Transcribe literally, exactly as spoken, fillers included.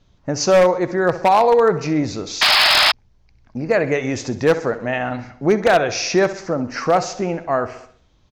And so if you're a follower of Jesus, you got to get used to different, man. We've got to shift from trusting our